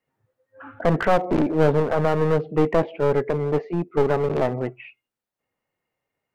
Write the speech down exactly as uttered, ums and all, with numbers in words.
Entropy was an anonymous data store written in the C programming language.